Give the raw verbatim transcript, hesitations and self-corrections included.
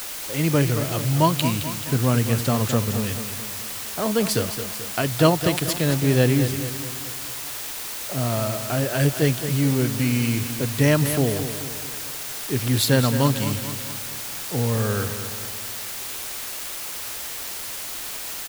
Anybody could, a monkey could run against Donald Trump and win. I don't think so. I don't think it's going to be that easy. Uh, I, I think you would be a damn fool if you sent a monkey or